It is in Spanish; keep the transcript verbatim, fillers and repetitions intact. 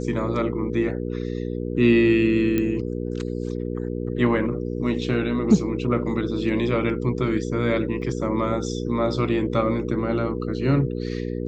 destinados a algún día. Y, y bueno, muy chévere, me gustó mucho la conversación y saber el punto de vista de alguien que está más, más orientado en el tema de la educación.